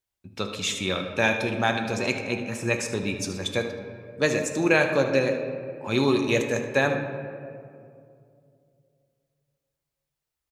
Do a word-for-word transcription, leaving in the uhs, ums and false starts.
A kisfiad. Tehát, hogy mármint az eg eg ezt az expedíciózást. Tehát vezetsz túrákat, de ha jól értettem